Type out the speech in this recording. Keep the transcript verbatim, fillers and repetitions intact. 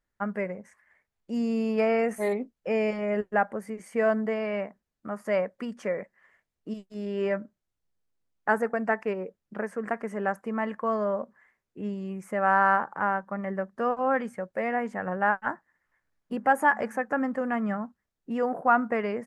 amperes. Y es Ok. eh, la posición de, no sé, pitcher. Y, y haz de cuenta que resulta que se lastima el codo y se va a- con el doctor y se opera y shalala. Y pasa exactamente un año y un Juan Pérez